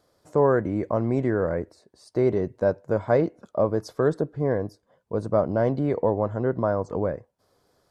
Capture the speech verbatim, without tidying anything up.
Authority on meteorites stated that the height of its first appearance was about ninety or one hundred miles away.